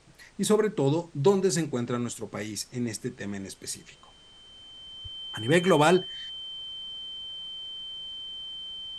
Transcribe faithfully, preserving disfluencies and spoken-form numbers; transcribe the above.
y sobre todo dónde se encuentra nuestro país en este tema en específico. A nivel global,